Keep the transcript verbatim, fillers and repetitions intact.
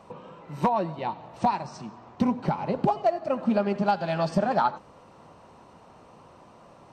voglia farsi truccare può andare tranquillamente là dalle nostre ragazze